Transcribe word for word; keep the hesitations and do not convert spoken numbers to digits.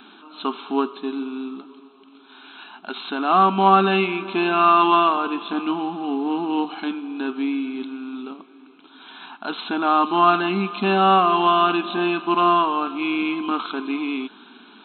صفوة السلام عليك يا وارث نوح النبي الله السلام عليك يا وارث إبراهيم خليل